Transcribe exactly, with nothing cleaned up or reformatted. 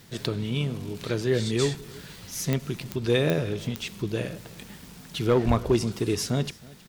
de Toninho, o prazer é meu. Sempre que puder, a gente puder, tiver alguma coisa interessante,